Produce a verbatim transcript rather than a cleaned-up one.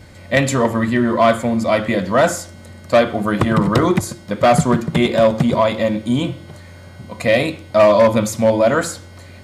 Enter over here your iPhone's I P address. Type over here root, the password A L P I N E. Okay, uh, all of them small letters.